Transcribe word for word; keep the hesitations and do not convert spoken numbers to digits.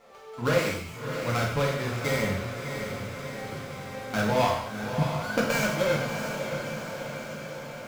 rage when I played this game. I lost.